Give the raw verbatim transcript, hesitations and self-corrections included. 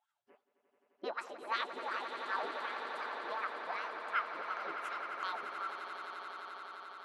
It was exactly like how